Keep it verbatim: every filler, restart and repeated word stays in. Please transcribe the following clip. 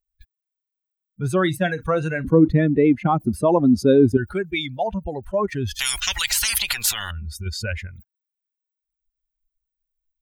Missouri Senate President Pro Tem Dave Schatz of Sullivan says there could be multiple approaches to public safety concerns this session.